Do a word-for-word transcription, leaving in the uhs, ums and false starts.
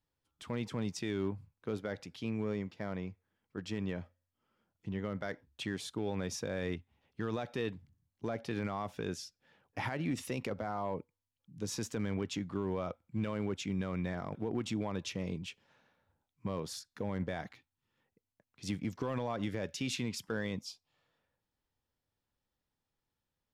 twenty twenty-two goes back to King William County, Virginia, and you're going back to your school and they say you're elected, elected in office. How do you think about the system in which you grew up, knowing what you know now? What would you want to change most going back? Because you've, you've grown a lot. You've had teaching experience.